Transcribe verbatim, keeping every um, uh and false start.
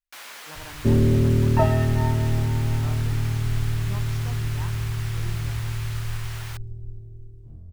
La grandària no excedirà